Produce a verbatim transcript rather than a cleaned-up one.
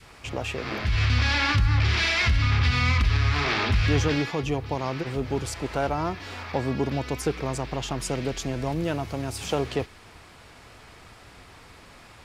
na siebie. Jeżeli chodzi o porady, wybór skutera, o wybór motocykla, zapraszam serdecznie do mnie, natomiast wszelkie